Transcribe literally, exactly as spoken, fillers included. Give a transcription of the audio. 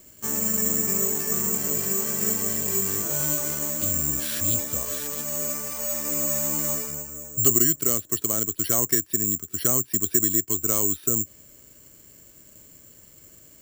Dobro jutro, spoštovane poslušalke, cenjeni poslušalci, posebej lep pozdrav vsem.